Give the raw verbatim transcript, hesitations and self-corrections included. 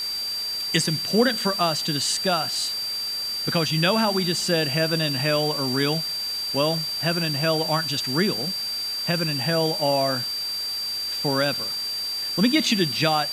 it's important for us to discuss, because you know how we just said heaven and hell are real? Well, heaven and hell aren't just real. Heaven and hell are forever. Let me get you to jot